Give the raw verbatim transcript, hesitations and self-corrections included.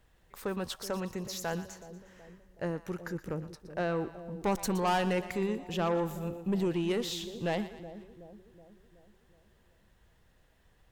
que foi uma discussão muito interessante, uh, porque, pronto, o uh, bottom line é que já houve melhorias, não é?